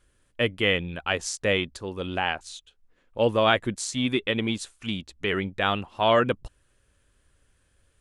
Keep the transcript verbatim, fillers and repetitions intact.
Again, I stayed till the last, although I could see the enemy's fleet bearing down hard upon